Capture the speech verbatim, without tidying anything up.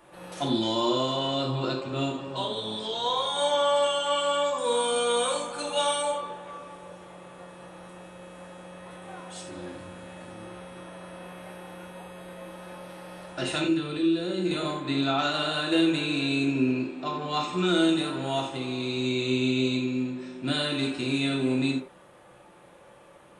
الله أكبر الله أكبر بسم الله الحمد لله رب العالمين الرحمن الرحيم مالك يوم الدين